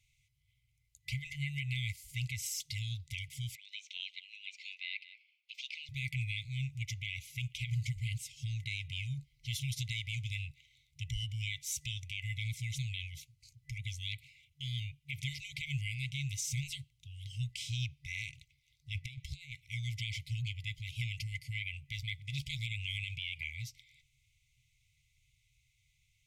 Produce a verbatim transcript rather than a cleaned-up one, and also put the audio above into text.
Kevin Harlan, though, I think is still doubtful for all these games and will always come back. If he comes back in that one, which would be, I think, Kevin Durant's home debut, he was supposed to debut, but then the ball boy spilled Gatorade on the floor or something and just broke his leg. Um, if there's no Kevin Durant in that game, the Suns are low-key bad. Like, they play, I love Josh Okogie, but they play him and Torrey Craig and Bismack. They just play a lot of non-N B A guys.